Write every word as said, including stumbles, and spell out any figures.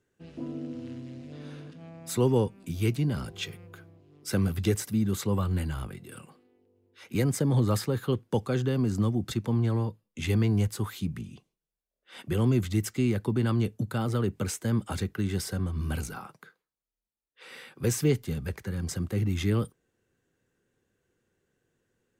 Slovo jedináček jsem v dětství doslova nenáviděl. Jen jsem ho zaslechl, pokaždé mi znovu připomnělo, že mi něco chybí. Bylo mi vždycky, jako by na mě ukázali prstem a řekli, že jsem mrzák. Ve světě, ve kterém jsem tehdy žil,